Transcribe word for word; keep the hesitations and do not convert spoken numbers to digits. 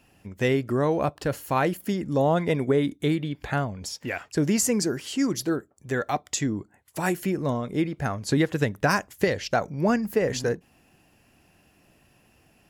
They grow up to five feet long and weigh eighty pounds. Yeah. So these things are huge. They're they're up to five feet long, eighty pounds. So you have to think that fish, that one fish mm-hmm. that